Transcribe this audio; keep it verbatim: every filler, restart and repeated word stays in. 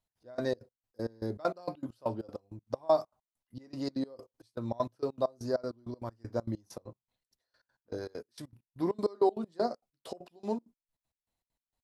Yani, eee, ben daha duygusal bir adamım. Daha yeri geliyor, işte, mantığımdan ziyade duygulu hareket eden bir insanım. Eee, şimdi durum böyle olunca toplumun